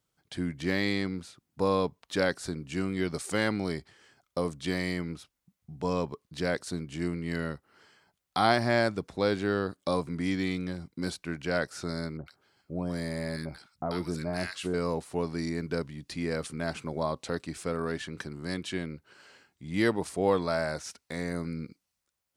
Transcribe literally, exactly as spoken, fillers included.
to James Bub Jackson Junior, the family of James Bub Jackson Junior I had the pleasure of meeting Mister Jackson when I was, I was in Nashville, Nashville for the N W T F National Wild Turkey Federation Convention year before last, and